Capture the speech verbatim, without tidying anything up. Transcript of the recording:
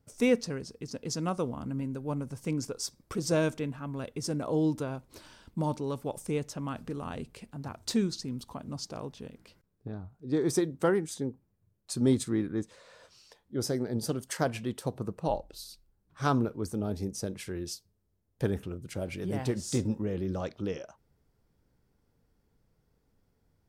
Theatre is, is is another one. I mean, the one of the things that's preserved in Hamlet is an older model of what theatre might be like, and that too seems quite nostalgic. Yeah, it's very interesting to me to read it. You're saying that in sort of tragedy top of the pops, Hamlet was the nineteenth century's pinnacle of the tragedy, and yes. They didn't really like Lear.